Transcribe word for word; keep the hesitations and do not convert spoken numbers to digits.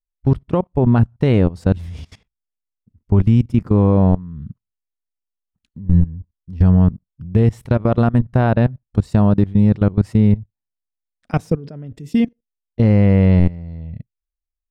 purtroppo Matteo Salvini, politico, mh, diciamo, destra parlamentare, possiamo definirla così? Assolutamente sì. E